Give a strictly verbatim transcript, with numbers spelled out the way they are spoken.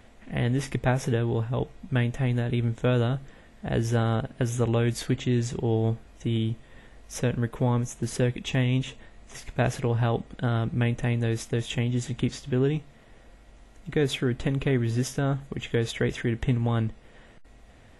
and this capacitor will help maintain that even further as uh, as the load switches or the certain requirements of the circuit change. This capacitor will help uh, maintain those those changes and keep stability. It goes through a ten K resistor, which goes straight through to pin one.